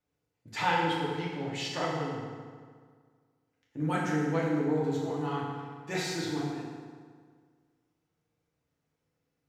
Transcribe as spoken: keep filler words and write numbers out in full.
In times where people are struggling and wondering what in the world is going on, this is when